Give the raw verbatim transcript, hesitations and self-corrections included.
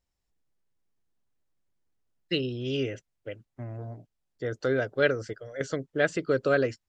Sí, es, bueno, mm, yo estoy de acuerdo, sí, como es un clásico de toda la historia.